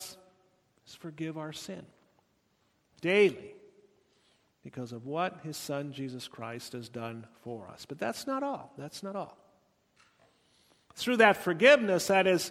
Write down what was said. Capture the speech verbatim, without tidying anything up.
is forgive our sin daily because of what his Son, Jesus Christ, has done for us. But that's not all. That's not all. Through that forgiveness, that is